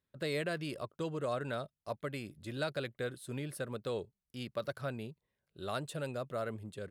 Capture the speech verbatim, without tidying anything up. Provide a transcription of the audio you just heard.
గత ఏడాది అక్టోబరు ఆరున అప్పటి జిల్లా కలెక్టర్ సునీల్ శర్మతో ఈ పథకాన్ని లాంఛనంగా ప్రారంభించారు.